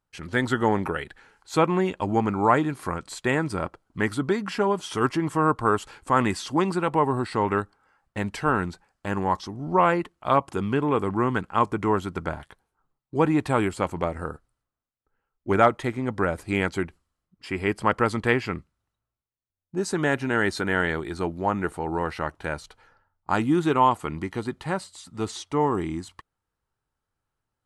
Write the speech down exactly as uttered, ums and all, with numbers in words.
Things are going great. Suddenly, a woman right in front stands up, makes a big show of searching for her purse, finally swings it up over her shoulder, and turns and walks right up the middle of the room and out the doors at the back. What do you tell yourself about her? Without taking a breath, he answered, "She hates my presentation." This imaginary scenario is a wonderful Rorschach test. I use it often because it tests the stories